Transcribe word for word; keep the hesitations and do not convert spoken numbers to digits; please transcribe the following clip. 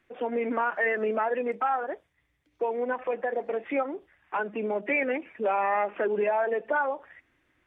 Son mi, ma eh, mi madre y mi padre, con una fuerte represión, antimotines, la seguridad del Estado.